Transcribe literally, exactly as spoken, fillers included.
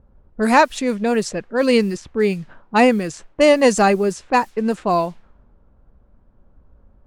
Perhaps you have noticed that early in the spring I am as thin as I was fat in the fall.